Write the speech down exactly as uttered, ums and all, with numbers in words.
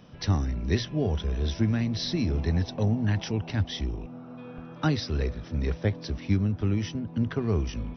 time, this water has remained sealed in its own natural capsule, isolated from the effects of human pollution and corrosion.